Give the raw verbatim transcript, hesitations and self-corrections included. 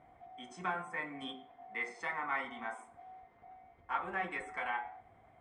いちばん線に列車が参ります。危ないですから